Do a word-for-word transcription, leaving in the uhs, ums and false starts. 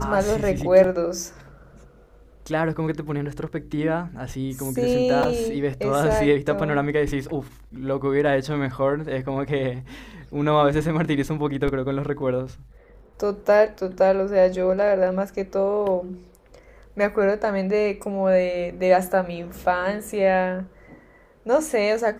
Ah, malos sí, sí, sí, cl- recuerdos. claro, es como que te pone en retrospectiva, así como que te sentás y Sí, ves todo así de vista exacto. panorámica y decís, uff, lo que hubiera hecho mejor. Es como que uno a veces se martiriza un poquito, creo, con los recuerdos. Total, total. O sea, yo la verdad más que todo me acuerdo también de como de, de hasta mi infancia. No sé, o sea,